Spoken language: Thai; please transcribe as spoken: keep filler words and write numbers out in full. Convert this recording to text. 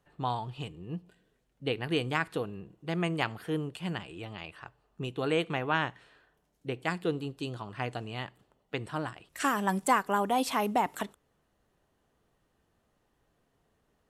มองเห็นเด็กนักเรียนยากจนได้แม่นยำขึ้นแค่ไหนยังไงครับมีตัวเลขไหมว่าเด็กยากจนจริงๆของไทยตอนนี้เป็นเท่าไหร่ค่ะหลังจากเราได้ใช้แบบคัด